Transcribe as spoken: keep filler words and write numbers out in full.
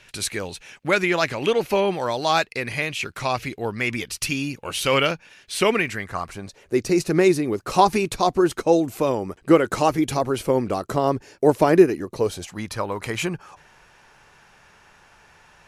to skills. Whether you like a little foam or a lot, enhance your coffee, or maybe it's tea or soda. So many drink options. They taste amazing with Coffee Toppers Cold Foam. Go to coffee toppers foam dot com or find it at your closest retail location.